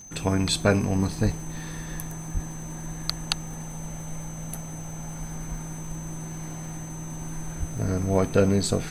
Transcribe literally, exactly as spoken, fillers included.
time spent, honestly. And what I've done is I've